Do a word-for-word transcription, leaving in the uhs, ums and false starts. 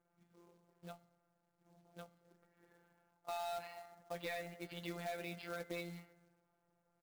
No. No. Uh, again, if you do have any dripping,